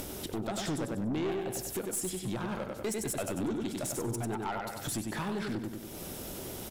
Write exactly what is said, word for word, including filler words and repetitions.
Und das schon seit mehr als vierzig Jahren. Ist es also möglich, dass wir uns eine Art physikalischen